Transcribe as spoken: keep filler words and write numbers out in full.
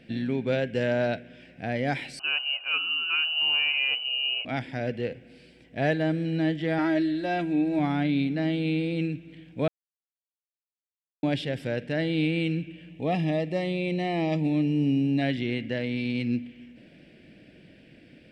لبدا أيحسب أحد ألم نجعل له عينين وشفتين وهديناه النجدين